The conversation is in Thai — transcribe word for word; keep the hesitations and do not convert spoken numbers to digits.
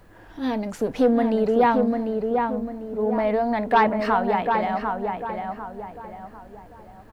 อ่านหนังสือพิมพ์วันนี้หรือยังวันนี้หรือยังรู้ไหมเรื่องนั้นกลายเป็นข่าวใหญ่ไปแล้วข่าวใหญ่ไปแล้ว